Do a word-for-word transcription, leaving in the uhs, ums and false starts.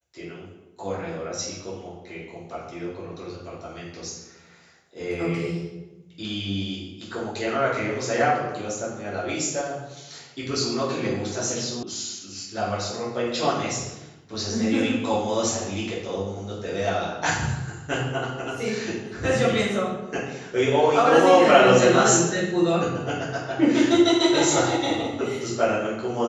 tiene un corredor así como que compartido con otros departamentos. Eh, Okey. y, y como que ya no la queríamos allá porque iba a estar muy a la vista. Y pues uno que le gusta hacer sus, sus- lavar su ropa en chones, pues es medio incómodo salir y que todo el mundo te vea. ¿Va? Sí, pues yo Sí. pienso. Oye, o Ahora sí incómodo que para por los el tema demás. del del pudor. Exacto. Pues para no incomodar.